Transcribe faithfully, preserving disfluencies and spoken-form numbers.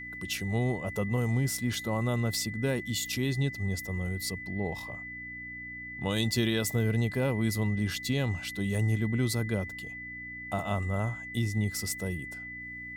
Почему от одной мысли, что она навсегда исчезнет, мне становится плохо? Мой интерес наверняка вызван лишь тем, что я не люблю загадки, а она из них состоит.